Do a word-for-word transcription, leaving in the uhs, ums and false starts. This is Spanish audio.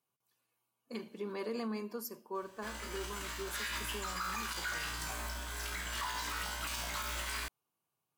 El primer elemento se corta, luego en piezas que se unen y se pegan.